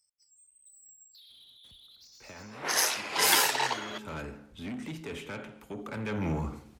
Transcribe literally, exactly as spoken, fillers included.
Pernitz liegt im Murtal, südlich der Stadt Bruck an der Mur.